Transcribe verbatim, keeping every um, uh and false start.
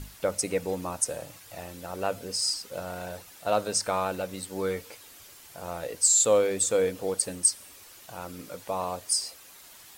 Doctor Gabor Mate, and I love this. Uh, I love this guy. I love his work. Uh, it's so so important um, about